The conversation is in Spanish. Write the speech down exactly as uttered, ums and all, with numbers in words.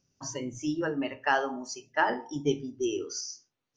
sencillo al mercado musical y de videos.